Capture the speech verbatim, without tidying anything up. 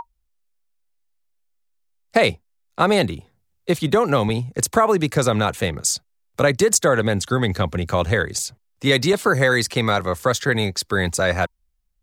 Hey, I'm Andy. If you don't know me, it's probably because I'm not famous. But I did start a men's grooming company called Harry's. The idea for Harry's came out of a frustrating experience I had.